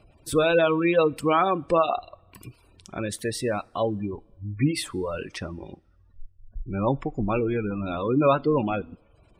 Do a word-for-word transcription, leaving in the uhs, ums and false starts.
Suena Real Trampa. Anestesia audiovisual, chamo. Me va un poco mal hoy el ordenador. Hoy me va todo mal.